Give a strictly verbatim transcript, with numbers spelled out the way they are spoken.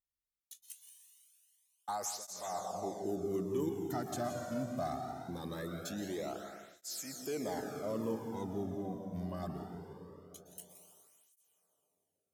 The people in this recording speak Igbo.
Asaba bụ obodo kacha nta na Naịjirịa site na ọnụ ọgụgụ mmadụ.